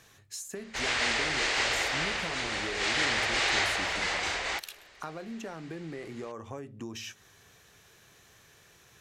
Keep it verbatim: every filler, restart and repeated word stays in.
سه جنبه اصلی کمال‌گرایی رو اینطور توصیف می‌کنه. اولین جنبه معیارهای دشوار